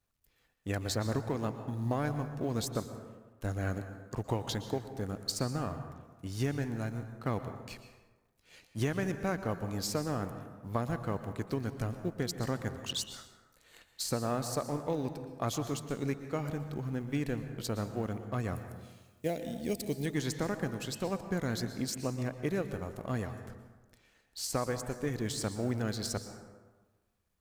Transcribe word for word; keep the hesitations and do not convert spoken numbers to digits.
Ja me saamme rukoilla maailman puolesta. Tänään rukouksen kohteena Sanaa, jemeniläinen kaupunki. Jemenin pääkaupungin Sanaan vanha kaupunki tunnetaan upeasta rakennuksesta. Sanaassa on ollut asutusta yli kaksituhattaviisisataa vuoden ajan, ja jotkut nykyisistä rakennuksista ovat peräisin islamia edeltävältä ajalta. Savesta tehdyissä muinaisissa